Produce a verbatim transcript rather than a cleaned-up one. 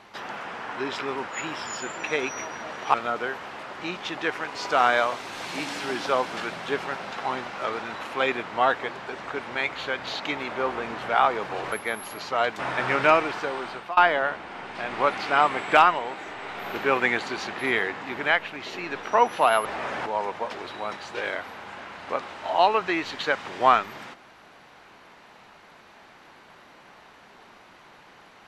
These little pieces of cake, another, each a different style, each the result of a different point of an inflated market that could make such skinny buildings valuable against the side. And you'll notice there was a fire, and what's now McDonald's, the building has disappeared. You can actually see the profile of all of what was once there. But all of these except one